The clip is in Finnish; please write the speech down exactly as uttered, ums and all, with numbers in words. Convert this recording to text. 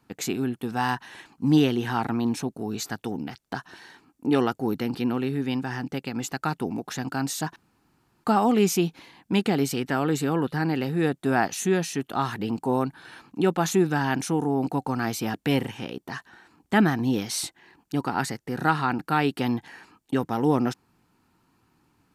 yltyvää mieliharmin sukuista tunnetta, jolla kuitenkin oli hyvin vähän tekemistä katumuksen kanssa, joka olisi, mikäli siitä olisi ollut hänelle hyötyä, syössyt ahdinkoon, jopa syvään suruun kokonaisia perheitä. Tämä mies, joka asetti rahan kaiken, jopa luonnosta